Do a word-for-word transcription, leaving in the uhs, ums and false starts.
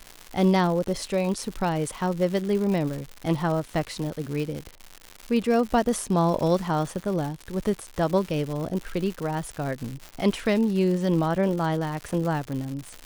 and now with a strange surprise how vividly remembered and how affectionately greeted. We drove by the small old house at the left with its double gable and pretty grass garden, and trim yews and modern lilacs and laburnums,